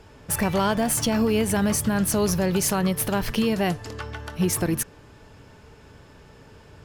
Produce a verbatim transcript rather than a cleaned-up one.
Vláda sťahuje zamestnancov z veľvyslanectva v Kyjeve. Historické